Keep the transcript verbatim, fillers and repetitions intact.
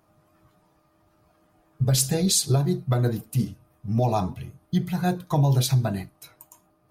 Vesteix l'hàbit benedictí, molt ampli i plegat com el de sant Benet.